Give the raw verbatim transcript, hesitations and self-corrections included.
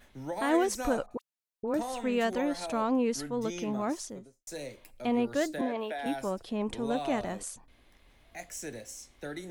I was put with three other strong, useful-looking horses, and a good many people came to look at us. Exodus thirty-nine